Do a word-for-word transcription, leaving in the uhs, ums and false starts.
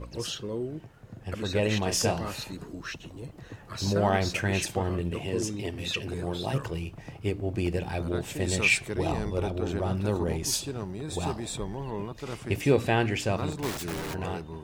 and forgetting myself, the more I'm transformed into his image, and the more likely it will be that I will finish well, that I will run the race well. If you have found yourself in or not